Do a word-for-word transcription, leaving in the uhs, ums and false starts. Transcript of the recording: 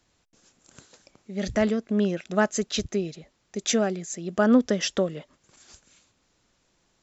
вертолет мир двадцать четыре ты че алиса ебанутая что ли